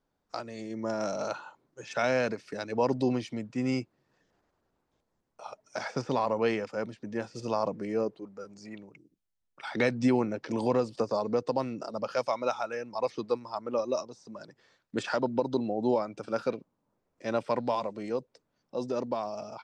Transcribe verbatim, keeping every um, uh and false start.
يعني ما مش عارف، يعني برضه مش مديني احساس العربيه، فاهم؟ مش مديني احساس العربيات والبنزين وال- والحاجات دي، وانك الغرز بتاعت العربيات طبعا انا بخاف اعملها حاليا، ما اعرفش قدام هعملها ولا لا، بس ما يعني مش حابب برضه الموضوع. انت في الاخر هنا في اربع عربيات، قصدي اربع